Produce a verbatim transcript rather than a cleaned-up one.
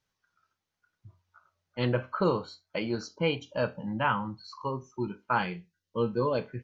And of course I use page up and down to scroll through the file, although I prefer